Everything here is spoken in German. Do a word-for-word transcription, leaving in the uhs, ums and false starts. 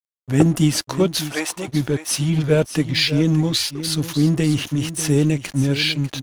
Wenn dies kurzfristig über Zielwerte geschehen muss, so finde ich mich zähneknirschend